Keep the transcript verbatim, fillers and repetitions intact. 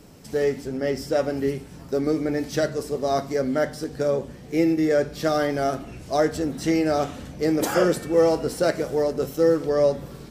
States in May seventy, the movement in Czechoslovakia, Mexico, India, China, Argentina, in the First World, the Second World, the Third World,